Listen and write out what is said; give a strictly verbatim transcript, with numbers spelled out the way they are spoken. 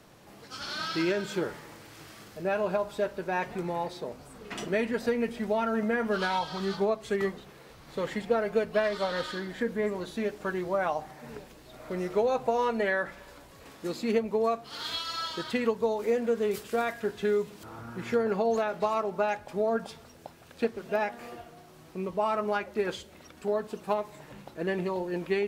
the insert. And that'll help set the vacuum also. The major thing that you want to remember now when you go up, so you, so she's got a good bag on her, so you should be able to see it pretty well. When you go up on there, you'll see him go up, the teat will go into the extractor tube. Be sure and hold that bottle back towards, tip it back from the bottom like this, towards the pump, and then he'll engage